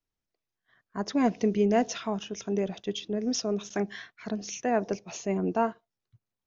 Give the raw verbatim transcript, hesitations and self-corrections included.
Азгүй амьтан би найз зохион оршуулган дээр очиж нулимс унагсан харамсалтай явдал болсон юм даа.